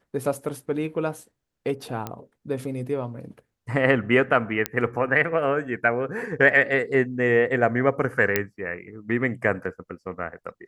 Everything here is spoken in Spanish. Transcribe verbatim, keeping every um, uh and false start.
de esas tres películas, Echado, definitivamente. El mío también, te lo ponemos, oye, estamos eh, eh, en, eh, en la misma preferencia. Y a mí me encanta ese personaje también.